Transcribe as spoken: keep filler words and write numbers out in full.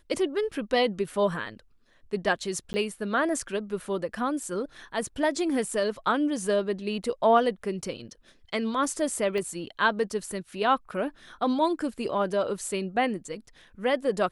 It had been prepared beforehand. The Duchess placed the manuscript before the council as pledging herself unreservedly to all it contained, and Master Ceresy, Abbot of Saint Fiacre, a monk of the Order of Saint Benedict, read the document